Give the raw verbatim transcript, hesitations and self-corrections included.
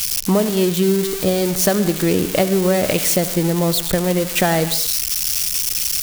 Money is used in some degree everywhere except in the most primitive tribes.